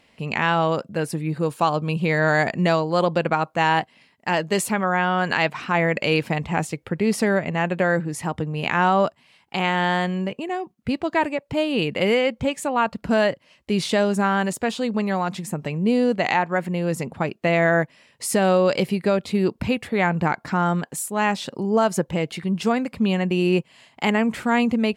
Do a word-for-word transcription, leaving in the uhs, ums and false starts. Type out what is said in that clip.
out. Those of you who have followed me here know a little bit about that. Uh, this time around, I've hired a fantastic producer and editor who's helping me out. And, you know, people got to get paid. It, it takes a lot to put these shows on, especially when you're launching something new. The ad revenue isn't quite there. So if you go to patreon.com slash loves a pitch, you can join the community. And I'm trying to make